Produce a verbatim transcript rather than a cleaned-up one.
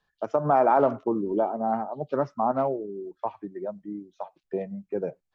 اسمع العالم كله، لا انا ممكن اسمع انا وصاحبي اللي جنبي وصاحبي التاني كده.